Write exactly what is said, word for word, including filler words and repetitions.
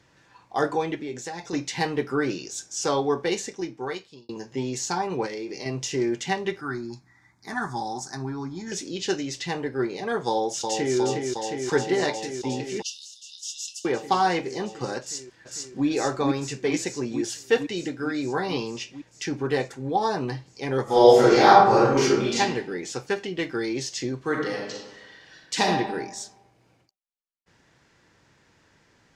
are going to be exactly ten degrees. So we're basically breaking the sine wave into ten degree intervals, and we will use each of these ten degree intervals to, to, to predict the future. We have five inputs. We are going to basically use fifty degree range to predict one interval for the output, which would be ten degrees. So fifty degrees to predict ten degrees.